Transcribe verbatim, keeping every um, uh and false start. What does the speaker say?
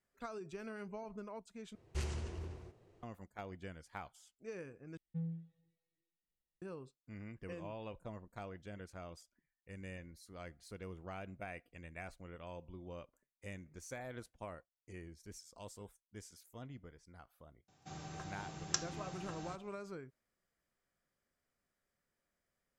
Kylie Jenner involved in the altercation. Coming from Kylie Jenner's house. Yeah, in the hills. Mm-hmm. They were all up coming from Kylie Jenner's house, and then so like so they was riding back, and then that's when it all blew up. And the saddest part is this is also this is funny, but it's not funny. It's not. That's why I've been trying to watch what I say.